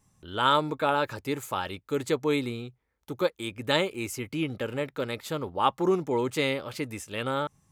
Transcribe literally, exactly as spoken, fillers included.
लांब काळाखातीर फारीक करचे पयलीं तुका एकदांय ए सी टी इंटरनॅट कनॅक्शन वापरून पळोवचें अशें दिसलें ना?